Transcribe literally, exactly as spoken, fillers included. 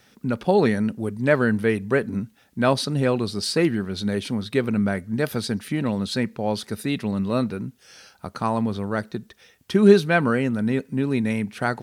Napoleon would never invade Britain. Nelson, hailed as the savior of his nation, was given a magnificent funeral in Saint Paul's Cathedral in London. A column was erected to his memory in the new, newly named Trafalgar